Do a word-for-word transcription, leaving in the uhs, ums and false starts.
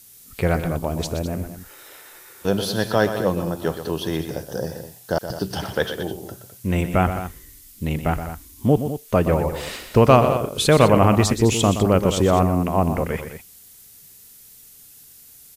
kerättävä vain sitä enemmän. Käytännössä ne kaikki ongelmat johtuu siitä, että ei käytetty tarpeeksi uutta. Niinpä, niinpä. Mutta joo. Tuota, seuraavanahan Disney Plussaan tulee tosiaan Andori.